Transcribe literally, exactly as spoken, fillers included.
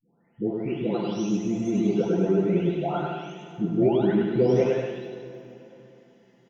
Molti sono suddivisi in due categorie principali: il voto iniziale